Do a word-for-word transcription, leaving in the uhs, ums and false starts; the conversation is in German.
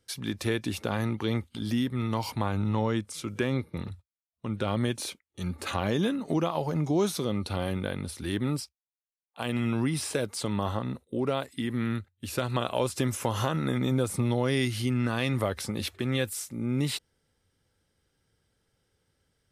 Flexibilität dich dahin bringt, Leben nochmal neu zu denken und damit in Teilen oder auch in größeren Teilen deines Lebens einen Reset zu machen oder eben, ich sag mal, aus dem Vorhandenen in das Neue hineinwachsen. Ich bin jetzt nicht